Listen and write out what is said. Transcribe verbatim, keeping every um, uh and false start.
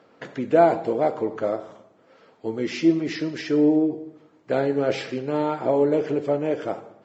מקפידה התורה כל כך, הוא משיב משום שהוא, דהיינו השכינה ההולך לפניך,